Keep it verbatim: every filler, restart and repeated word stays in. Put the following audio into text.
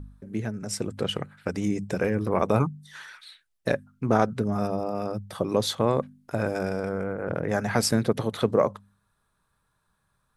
بيها الناس اللي بتشرح. فدي الترقية اللي بعدها. آه، بعد ما تخلصها، آه، يعني حاسس ان انت تاخد خبرة